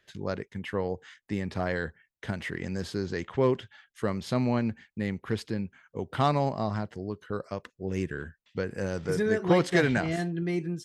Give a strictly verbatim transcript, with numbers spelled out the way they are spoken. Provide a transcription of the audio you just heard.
to let it control the entire country. And this is a quote from someone named Kristen O'Connell. I'll have to look her up later, but uh, the, the quote's like good enough. Handmaid's